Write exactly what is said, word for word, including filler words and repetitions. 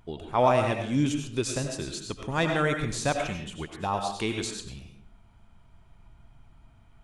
how I have used the senses, the primary conceptions which thou gavest me.